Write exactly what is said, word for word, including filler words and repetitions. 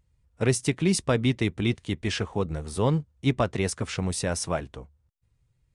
Растеклись побитые плитки пешеходных зон и по трескавшемуся асфальту.